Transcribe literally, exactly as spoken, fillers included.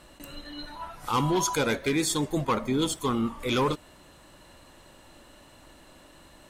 Ambos caracteres son compartidos con el orden